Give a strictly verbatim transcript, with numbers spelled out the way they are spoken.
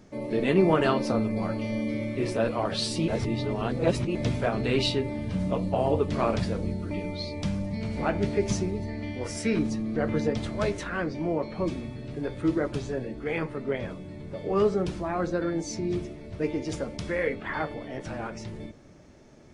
than anyone else on the market is that our seed seasonal is the foundation of all the products that we produce. Why do we pick seeds? Well, seeds represent twenty times more potent than the fruit represented, gram for gram. The oils and flowers that are in seeds make it just a very powerful antioxidant.